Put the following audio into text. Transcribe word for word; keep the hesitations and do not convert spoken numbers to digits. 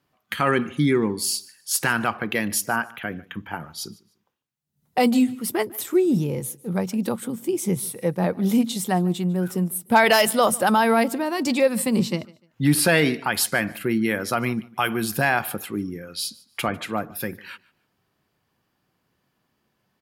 current heroes stand up against that kind of comparison. And you spent three years writing a doctoral thesis about religious language in Milton's Paradise Lost. Am I right about that? Did you ever finish it? You say I spent three years. I mean, I was there for three years trying to write the thing.